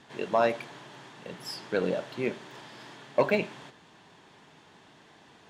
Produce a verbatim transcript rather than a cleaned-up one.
if you'd like. It's really up to you. Okay.